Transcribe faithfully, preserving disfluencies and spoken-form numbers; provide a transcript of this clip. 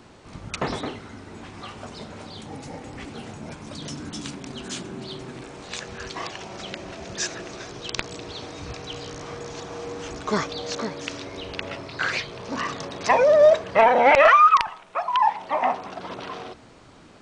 Squirrel, squirrel.